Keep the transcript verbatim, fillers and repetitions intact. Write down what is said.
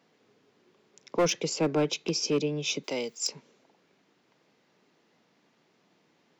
кошки собачки серия не считается